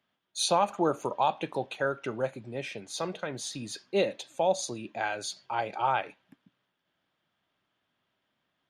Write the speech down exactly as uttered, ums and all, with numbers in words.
Software for optical character recognition sometimes sees "it" falsely as "I I".